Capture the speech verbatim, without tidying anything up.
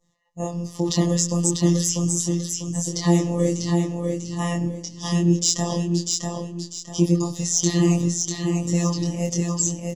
Um, full-time responsibility at the time already, time already, time already, he reached out, he reached out, giving up his time, his time, to help me, to help me.